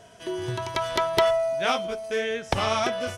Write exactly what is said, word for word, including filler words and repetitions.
जब ते साध